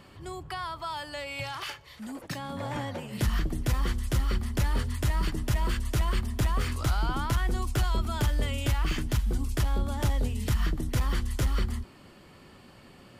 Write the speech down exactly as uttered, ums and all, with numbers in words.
నువ్వు కావాలయ్యా నువ్వు కావాలి నువ్వు కావాలయ్యా నువ్వు కావాలి